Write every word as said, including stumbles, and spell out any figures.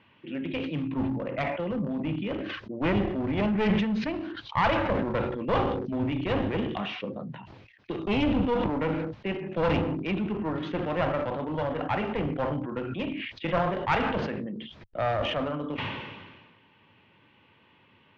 এগুলোকে ইমপ্রুভ করে। একটা হলো মোদিকিয়ার ওয়েল কোরিয়ান রেজিনসিং, আরেকটা প্রোডাক্ট হলো মোদিকিয়ার ওয়েল অশ্বগন্ধা। তো এই দুটো প্রোডাক্টের পরে এই দুটো প্রোডাক্টের পরে আমরা কথা বলবো আমাদের আরেকটা ইম্পর্টেন্ট প্রোডাক্ট নিয়ে, যেটা আমাদের আরেকটা সেগমেন্ট সাধারণত